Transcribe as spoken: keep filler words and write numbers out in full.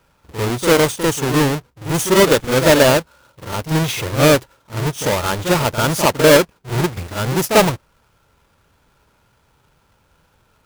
थंयचो रस्तो सोडून दुसरो घेतलो जाल्यार रातीन शेणत आनी चोरांच्या हातांत सापडत म्हूण भिरांत दिसता म्हाका.